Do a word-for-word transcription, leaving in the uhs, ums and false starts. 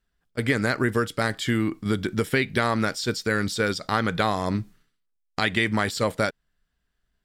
Again, that reverts back to the the fake Dom that sits there and says, I'm a Dom. I gave myself that